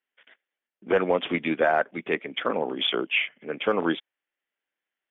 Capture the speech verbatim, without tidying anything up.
Then once we do that, we take internal research, and internal research